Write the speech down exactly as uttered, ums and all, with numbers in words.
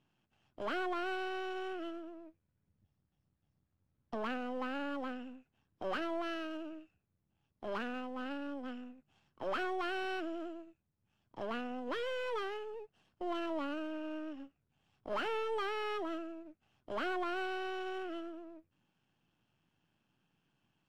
La la. La la la. La la. La la la. La la. La la la. La la. La la la. La la.